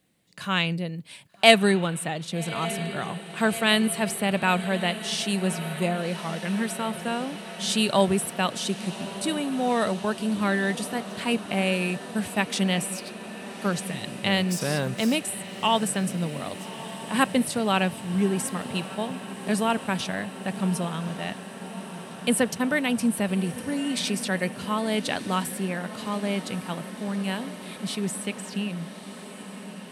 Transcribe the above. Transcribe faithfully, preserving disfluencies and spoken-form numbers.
kind, and everyone said she was an awesome girl. Her friends have said about her that she was very hard on herself, though. She always felt she could be doing more or working harder, just that type A perfectionist person. And makes sense. It makes all the sense in the world. It happens to a lot of really smart people. There's a lot of pressure that comes along with it. In September nineteen seventy-three, she started college at La Sierra College in California, and she was sixteen.